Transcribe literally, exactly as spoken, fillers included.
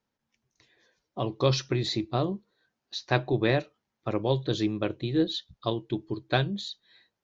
El cos principal està cobert per voltes invertides autoportants